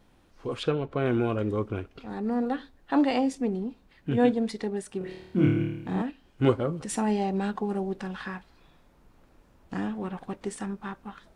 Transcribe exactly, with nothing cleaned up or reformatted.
foofu sama point moo la ngoog nag. waaw noonu la xam nga ins bi nii. ñoo jëm si tabaski bi. ah. waaw te sama yaay maa ko war a wutal xaar ah war a xotti sama papa